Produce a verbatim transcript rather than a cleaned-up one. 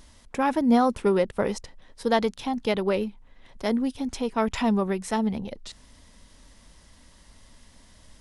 Drive a nail through it first, so that it can't get away. Then we can take our time over examining it.